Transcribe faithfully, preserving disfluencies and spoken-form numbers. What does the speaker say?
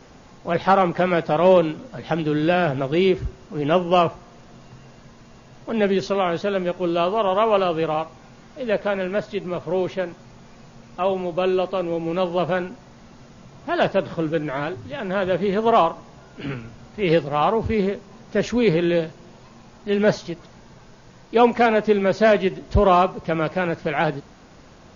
والحرم كما ترون الحمد لله نظيف وينظف، والنبي صلى الله عليه وسلم يقول لا ضرر ولا ضرار. إذا كان المسجد مفروشا أو مبلطا ومنظفا فلا تدخل بالنعال، لأن هذا فيه ضرار فيه ضرار وفيه تشويه للمسجد. يوم كانت المساجد تراب كما كانت في العهد